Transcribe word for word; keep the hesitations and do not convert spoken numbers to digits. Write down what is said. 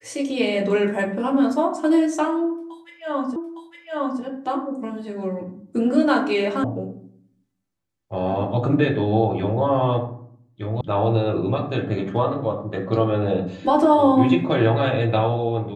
시기에 노래를 발표하면서 사실 쌍꺼풀 했다? 뭐 그런 식으로 은근하게 하고. 어, 어, 근데 너 영화, 영화 나오는 음악들 되게 좋아하는 것 같은데, 그러면은, 맞아. 뭐 뮤지컬 영화에 나온